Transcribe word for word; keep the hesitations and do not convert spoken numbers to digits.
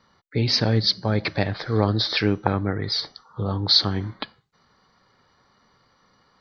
Bayside's bike path runs through Beaumaris, alongside